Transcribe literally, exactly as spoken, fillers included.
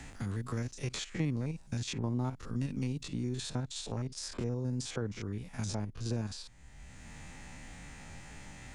I regret extremely that you will not permit me to use such slight skill in surgery as I possess.